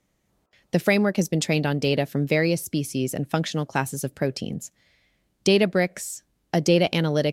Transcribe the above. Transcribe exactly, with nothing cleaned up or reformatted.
The framework has been trained on data from various species and functional classes of proteins. Databricks, a data analytics